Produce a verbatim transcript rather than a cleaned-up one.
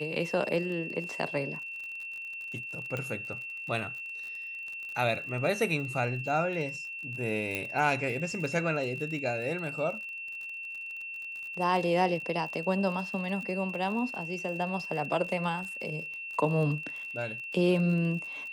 eso él, él se arregla. Listo, perfecto. Bueno, a ver, me parece que infaltables de... Ah, ¿querés empezar con la dietética de él mejor? Dale, dale, espera, te cuento más o menos qué compramos, así saltamos a la parte más eh, común. Dale. Em,